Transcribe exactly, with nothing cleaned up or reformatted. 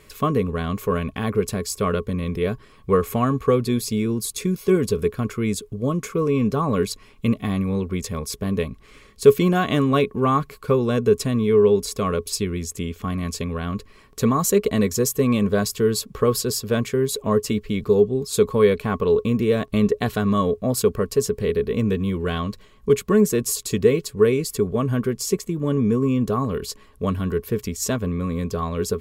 funding round for an agri-tech startup in India, where farm produce yields two-thirds of the country's one trillion dollars in annual retail spending. Sofina and Lightrock co-led the ten-year-old startup Series D financing round. Temasek and existing investors Process Ventures, R T P Global, Sequoia Capital India, and F M O also participated in the new round, which brings its to-date raise to one hundred sixty-one million dollars, one hundred fifty-seven million dollars of